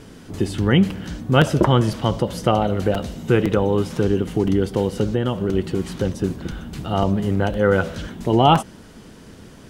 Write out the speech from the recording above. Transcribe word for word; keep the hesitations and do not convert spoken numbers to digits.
this rink. Most of the times these pump tops start at about thirty dollars, thirty to forty US dollars, so they're not really too expensive um, in that area. The last